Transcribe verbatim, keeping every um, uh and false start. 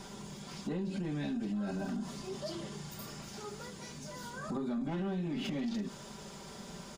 ఏం ప్రియమైన బిడ్డలారా, ఒక గంభీరమైన విషయం ఏంటంటే